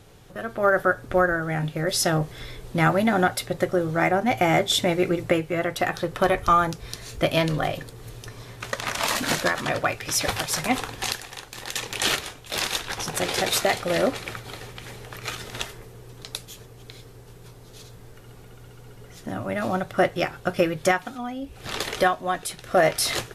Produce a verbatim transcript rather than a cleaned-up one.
We've got a border, border around here, so now we know not to put the glue right on the edge. Maybe it would be better to actually put it on the inlay. Let me grab my white piece here for a second. Since I touched that glue. So we don't want to put, yeah, okay, we definitely don't want to put